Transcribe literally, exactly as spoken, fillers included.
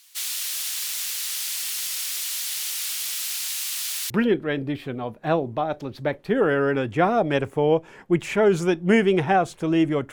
Brilliant rendition of Al Bartlett's bacteria in a jar metaphor, which shows that moving house to leave your